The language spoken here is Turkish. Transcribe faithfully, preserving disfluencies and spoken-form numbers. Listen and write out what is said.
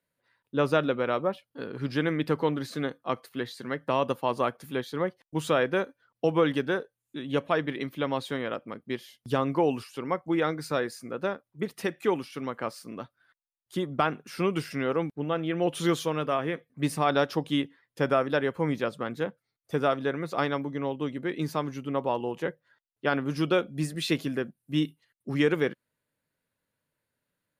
Lazerle beraber e, hücrenin mitokondrisini aktifleştirmek, daha da fazla aktifleştirmek. Bu sayede o bölgede e, yapay bir inflamasyon yaratmak, bir yangı oluşturmak. Bu yangı sayesinde de bir tepki oluşturmak aslında. Ki ben şunu düşünüyorum, bundan yirmi otuz yıl sonra dahi biz hala çok iyi tedaviler yapamayacağız bence. Tedavilerimiz aynen bugün olduğu gibi insan vücuduna bağlı olacak. Yani vücuda biz bir şekilde bir uyarı verip